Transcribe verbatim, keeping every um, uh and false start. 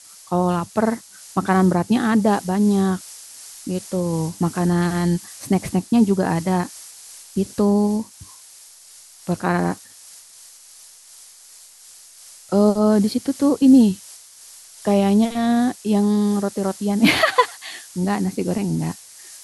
Kalau lapar, makanan beratnya ada banyak gitu. Makanan snack-snacknya juga ada. Itu perkara eh di situ tuh ini kayaknya yang roti-rotian. Enggak, nasi goreng enggak.